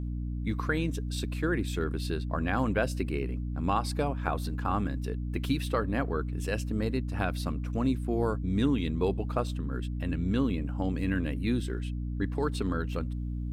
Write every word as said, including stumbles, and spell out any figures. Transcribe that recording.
Ukraine's security services are now investigating a Moscow House and commented. The Kyivstar network is estimated to have some twenty-four million mobile customers and a million home internet users. Reports emerged on